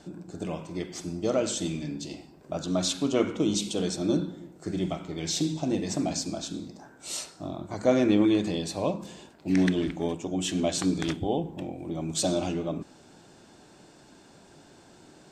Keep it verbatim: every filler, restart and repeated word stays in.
그들을 어떻게 분별할 수 있는지 마지막 십구 절부터 이십 절에서는 그들이 받게 될 심판에 대해서 말씀하십니다. 어, 각각의 내용에 대해서 본문을 읽고 조금씩 말씀드리고 어, 우리가 묵상을 하려고 합니다.